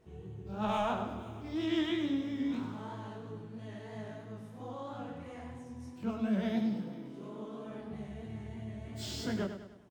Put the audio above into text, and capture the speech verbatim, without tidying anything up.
I will never forget your name. Your name. Sing it.